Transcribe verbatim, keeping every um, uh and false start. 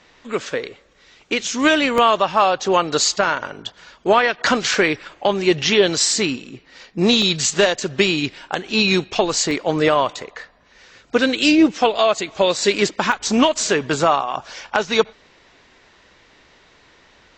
It is really rather hard to understand why a country on the Aegean Sea needs there to be an E U policy on the Arctic. But an E U Arctic policy is perhaps not so bizarre as the